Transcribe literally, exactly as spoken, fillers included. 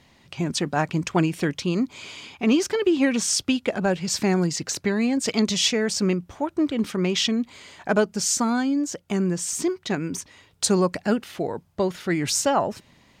cancer back in twenty thirteen. And he's going to be here to speak about his family's experience and to share some important information about the signs and the symptoms to look out for, both for yourself